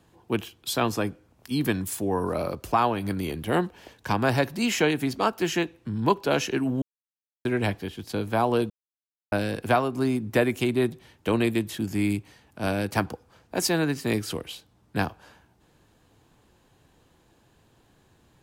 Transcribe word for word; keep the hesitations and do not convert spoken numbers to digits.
which sounds like even for uh, plowing in the interim. Kama hekdisha, if he's makdish it, mukdash, it will be considered hekdish. It's a valid, uh, validly dedicated, donated to the uh, temple. That's the end of the Tanaic source. Now,